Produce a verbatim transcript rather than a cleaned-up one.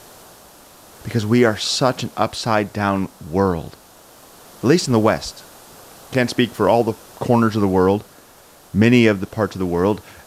Because we are such an upside-down world. At least in the West. Can't speak for all the corners of the world. Many of the parts of the world.